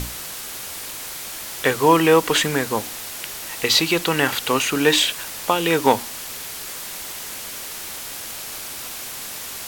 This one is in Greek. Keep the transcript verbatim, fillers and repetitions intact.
Εγώ λέω πως είμαι εγώ. Εσύ για τον εαυτό σου λες πάλι εγώ.